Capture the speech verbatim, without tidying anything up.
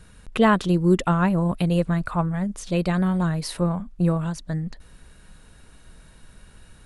Gladly would I or any of my comrades lay down our lives for your husband.